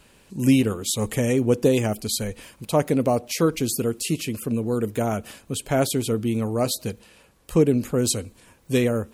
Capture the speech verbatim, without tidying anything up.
leaders, okay, what they have to say. I'm talking about churches that are teaching from the Word of God. Those pastors are being arrested, put in prison. They are